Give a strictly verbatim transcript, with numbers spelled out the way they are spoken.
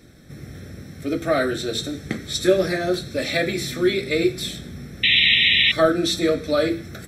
for the pry resistant. Still has the heavy three eighths hardened steel plate.